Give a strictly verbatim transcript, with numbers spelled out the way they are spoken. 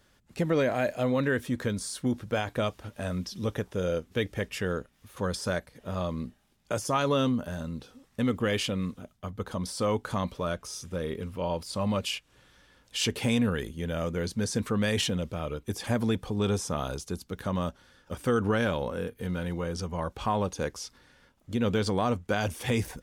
Kimberly, I, I wonder if you can swoop back up and look at the big picture for a sec. Um, asylum and immigration have become so complex. They involve so much chicanery. You know, there's misinformation about it. It's heavily politicized. It's become a, a third rail in many ways of our politics. You know, there's a lot of bad faith